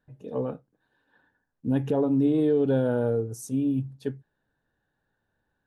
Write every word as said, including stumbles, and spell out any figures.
Aquela, naquela neura, assim, tipo,